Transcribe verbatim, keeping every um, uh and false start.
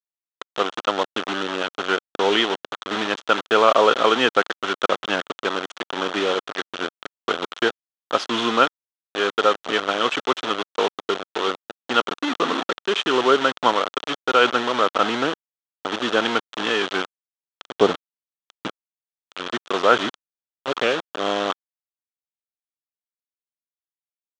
ktoré si tam vlastne vymenia akože roli, vlastne vymenia si tam tela, ale, ale nie je tak akože trápne ako tie americké komédie, ale tak akože to je hlbšie. A Suzume je teda jeho najnovší počin, dostalo to teda poviem. I na prvý sa ma tak teší, lebo jednak mám rád teda jednak mám rád anime a vidieť anime v kine je, že super. Vždy chcel zažiť. OK. A